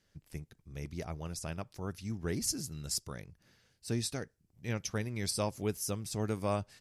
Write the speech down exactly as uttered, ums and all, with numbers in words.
think maybe I want to sign up for a few races in the spring. So you start, you know, training yourself with some sort of a